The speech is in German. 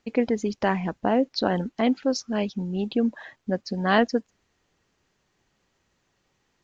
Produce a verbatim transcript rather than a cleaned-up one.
entwickelte sich daher bald zu einem einflussreichen Medium nationalsozialistischer